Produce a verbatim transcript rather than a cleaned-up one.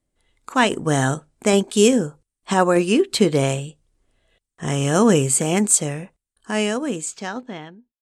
Quite well, thank you. How are you today? I always answer. I always tell them.